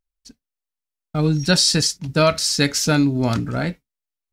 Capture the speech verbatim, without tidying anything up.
I will just say dot section one, right?